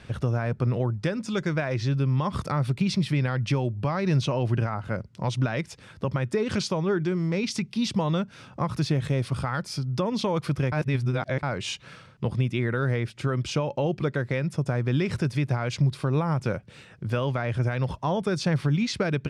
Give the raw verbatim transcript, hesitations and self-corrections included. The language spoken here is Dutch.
Zegt dat hij op een ordentelijke wijze de macht aan verkiezingswinnaar Joe Biden zal overdragen. Als blijkt dat mijn tegenstander de meeste kiesmannen achter zich heeft vergaard, dan zal ik vertrekken uit het huis. Nog niet eerder heeft Trump zo openlijk erkend dat hij wellicht het Witte Huis moet verlaten. Wel weigert hij nog altijd zijn verlies bij de